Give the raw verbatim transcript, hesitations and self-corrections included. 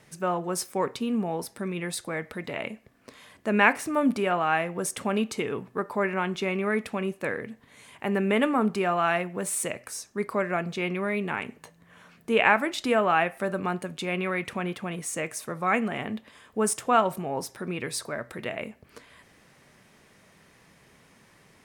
was fourteen moles per meter squared per day. The maximum D L I was twenty-two, recorded on January twenty-third, and the minimum D L I was six, recorded on January ninth. The average D L I for the month of January twenty twenty-six for Vineland was twelve moles per meter square per day.